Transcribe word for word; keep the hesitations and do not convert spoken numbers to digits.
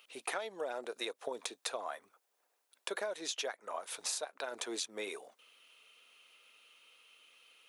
He came round at the appointed time, took out his jackknife and sat down to his meal.